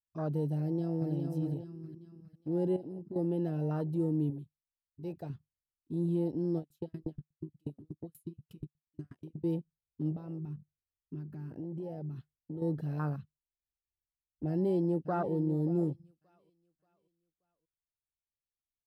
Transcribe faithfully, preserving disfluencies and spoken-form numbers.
ọdịda anyanwụ Naịjirịa nwere mkpa omenala dị omimi dịka ihe nnọchianya nke nkwụsi ike na ebe mgbamba maka ndị Egba n'oge agha, ma na-enyekwa onyinyo